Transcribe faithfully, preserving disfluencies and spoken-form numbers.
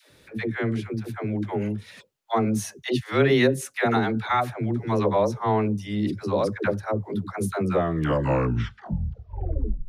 entwickeln, bestimmte Vermutungen. Und ich würde jetzt gerne ein paar Vermutungen mal so raushauen, die ich mir so ausgedacht habe. Und du kannst dann sagen, ja, nein.